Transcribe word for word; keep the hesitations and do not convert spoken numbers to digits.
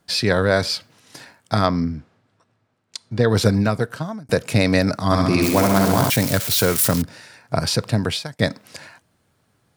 C R S. Um, there was another comment that came in on the What Am I Watching episode from uh, September second.